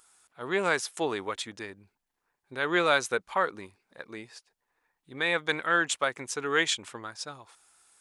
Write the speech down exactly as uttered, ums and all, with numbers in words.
I realize fully what you did, and I realize that partly, at least, you may have been urged by consideration for myself.